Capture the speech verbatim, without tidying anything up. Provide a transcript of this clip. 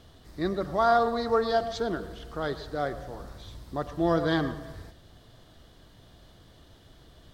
In that while we were yet sinners, Christ died for us. Much more then,